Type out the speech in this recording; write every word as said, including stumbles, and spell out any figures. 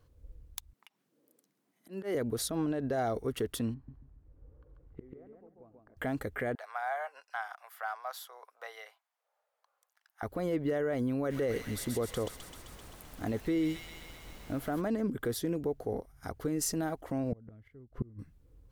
Ndɛ yɛ bosom ne da a otwa tun. Ewia no bobɔ nkakra nkakra dɛmara na mframa so bɛyɛ. Akwanya biara nyi wɔ dɛ nsu bɔtɔ. Anɔpa yi, mframa ne mmirikasu no bɔkɔ akwansina akron wɔ dɔnhwerew kurom.